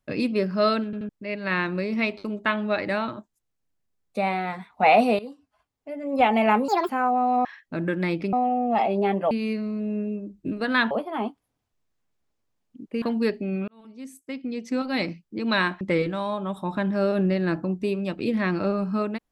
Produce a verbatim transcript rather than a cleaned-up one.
Đỡ ít việc hơn nên là mới hay tung tăng vậy đó. Chà, khỏe hỉ? Thế dạo này làm gì sao Ở đợt này kinh lại nhàn rỗi thì vẫn làm thế này? Thì công việc logistics như trước ấy, nhưng mà kinh tế nó nó khó khăn hơn nên là công ty nhập ít hàng ơ hơn đấy.